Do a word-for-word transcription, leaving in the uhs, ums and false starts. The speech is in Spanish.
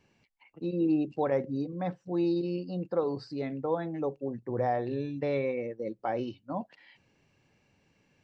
Y por allí me fui introduciendo en lo cultural de- del país, ¿no?